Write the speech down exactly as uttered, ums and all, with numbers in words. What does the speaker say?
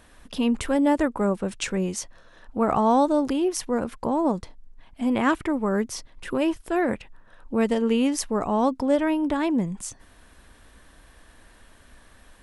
came to another grove of trees, where all the leaves were of gold, and afterwards to a third, where the leaves were all glittering diamonds.